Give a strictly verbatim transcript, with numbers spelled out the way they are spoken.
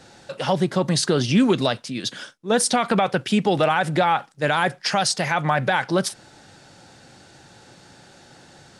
healthy coping skills you would like to use. Let's talk about the people that I've got that I trust to have my back. Let's